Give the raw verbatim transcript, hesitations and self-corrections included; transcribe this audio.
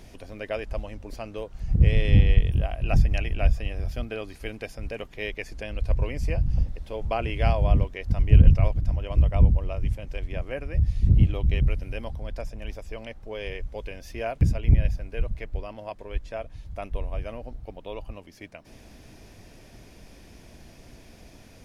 La Diputación de Cádiz estamos impulsando eh, la, la, señal, la señalización de los diferentes senderos que, que existen en nuestra provincia. Esto va ligado a lo que es también el trabajo que estamos llevando a cabo con las diferentes vías verdes, y lo que pretendemos con esta señalización es pues potenciar esa línea de senderos que podamos aprovechar tanto los gaditanos como todos los que nos visitan.